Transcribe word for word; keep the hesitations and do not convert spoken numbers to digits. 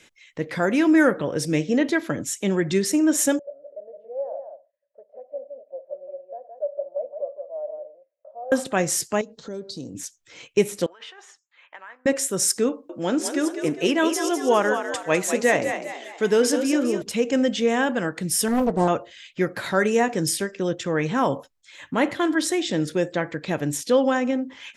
that Cardio Miracle is making a difference in reducing the symptoms in the jab, protecting people from the effects of the microclotting caused by spike proteins. It's delicious, and I mix the scoop, one, one scoop, scoop in eight, eight ounces, ounces of water, water twice, twice a, day. a day. For those of you who have taken the jab and are concerned about your cardiac and circulatory health, my conversations with Doctor Kevin Stillwagon